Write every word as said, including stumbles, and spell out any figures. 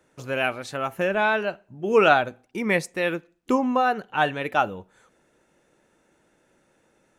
de la Reserva Federal, Bullard y Mester tumban al mercado.